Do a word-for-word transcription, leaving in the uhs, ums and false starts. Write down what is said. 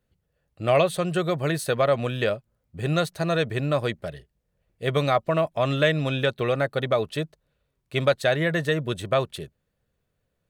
ନଳ ସଂଯୋଗ ଭଳି ସେବାର ମୂଲ୍ୟ ଭିନ୍ନ ସ୍ଥାନରେ ଭିନ୍ନ ହୋଇପାରେ, ଏବଂ ଆପଣ ଅନ୍‌ଲାଇନ୍ ମୂଲ୍ୟ ତୁଳନା କରିବା ଉଚିତ କିମ୍ବା ଚାରିଆଡ଼େ ଯାଇ ବୁଝିବା ଉଚିତ ।